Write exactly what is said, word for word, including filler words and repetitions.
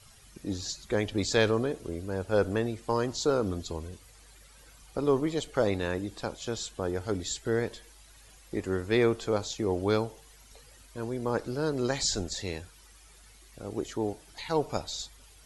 is going to be said on it. We may have heard many fine sermons on it. But Lord, we just pray now you touch us by your Holy Spirit. You'd reveal to us your will. And we might learn lessons here uh, which will help us